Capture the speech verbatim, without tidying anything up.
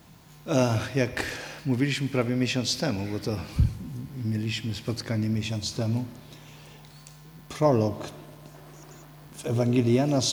Jak mówiliśmy prawie miesiąc temu, bo to mieliśmy spotkanie miesiąc temu, prolog w Ewangelii Jana